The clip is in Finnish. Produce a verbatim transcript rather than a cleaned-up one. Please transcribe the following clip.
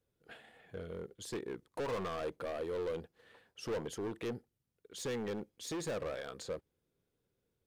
korona-aikaa, jolloin Suomi sulki Schengen sisärajansa